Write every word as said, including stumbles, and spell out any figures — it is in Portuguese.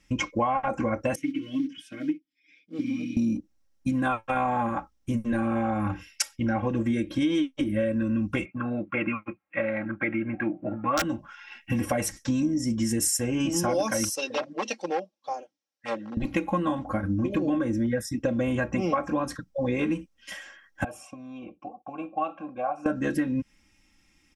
vinte e quatro até cem quilômetros, sabe? Uhum. E, e, na, e, na, e na rodovia aqui, é, no, no, no, período, é, no perímetro urbano, ele faz quinze, dezesseis, Nossa, sabe? Ele é muito econômico, cara. É muito econômico, cara, muito uhum. bom mesmo. E assim também já tem uhum. quatro anos que eu tô com ele. Assim, por, por enquanto, graças a Deus, ele